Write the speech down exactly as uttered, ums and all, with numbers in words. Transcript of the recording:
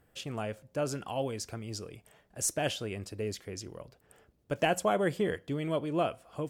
life doesn't always come easily, especially in today's crazy world. But that's why we're here, doing what we love. Hopefully